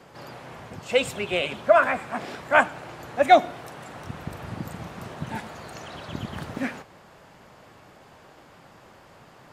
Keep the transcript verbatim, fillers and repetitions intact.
Chase me game. Come on, guys. Come on. Let's go.